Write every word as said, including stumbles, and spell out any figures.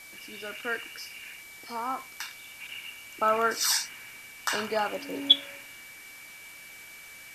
Let's use our perks. Pop, Fireworks, and Gravitate.